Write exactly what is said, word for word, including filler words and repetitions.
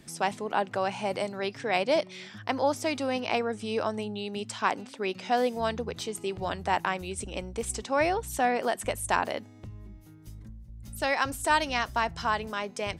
so I thought I'd go ahead and recreate it. I'm also doing a review on the NuMe Titan three curling wand, which is the wand that I'm using in this tutorial, so let's get started. So I'm starting out by parting my damp